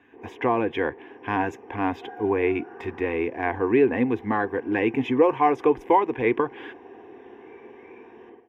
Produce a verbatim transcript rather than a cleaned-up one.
astrologer has passed away today. Uh, her real name was Margaret Lake, and she wrote horoscopes for the paper.